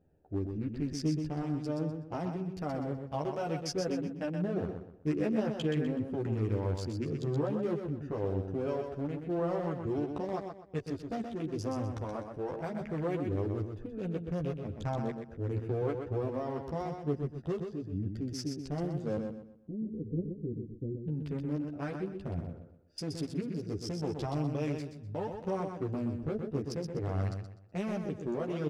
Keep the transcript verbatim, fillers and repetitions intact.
Whether U T C time zone, I D timer, automatic setting, and more. The M F J one forty-eight R C is a radio-controlled twelve twenty-four hour dual clock. It's a specially designed clock for amateur radio with two independent atomic twenty-four twelve hour clocks with exclusive U T C time zone and a dedicated station ten-minute I D timer. Since it uses a single time base, both clocks remain perfectly synchronized, and if the radio